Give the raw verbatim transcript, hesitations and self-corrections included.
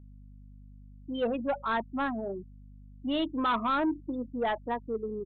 यह जो आत्मा है ये एक महान तीर्थ यात्रा के लिए